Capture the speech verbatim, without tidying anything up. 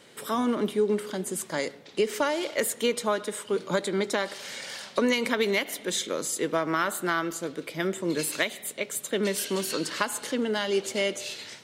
Frauen und Jugend Franziska Giffey. Es geht heute, früh, heute Mittag um den Kabinettsbeschluss über Maßnahmen zur Bekämpfung des Rechtsextremismus und Hasskriminalität